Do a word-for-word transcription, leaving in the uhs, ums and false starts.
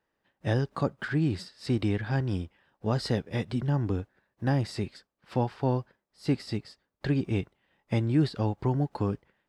Alcott Dries Sidirhani. WhatsApp at the number nine six four four six six three eight and use our promo code